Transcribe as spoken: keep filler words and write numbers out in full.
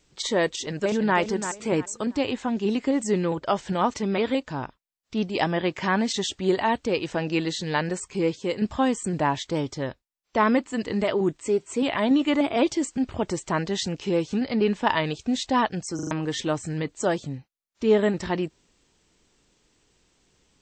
Church in the United States und der Evangelical Synod of North America, die die amerikanische Spielart der evangelischen Landeskirche in Preußen darstellte. Damit sind in der U C C einige der ältesten protestantischen Kirchen in den Vereinigten Staaten zusammengeschlossen mit solchen, deren Tradition